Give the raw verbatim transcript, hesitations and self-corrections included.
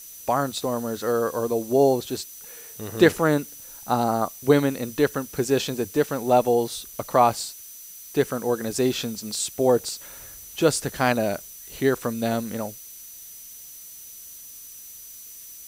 barnstormers or, or the wolves, just mm-hmm. different uh, women in different positions at different levels across different organizations and sports, just to kind of hear from them, you know,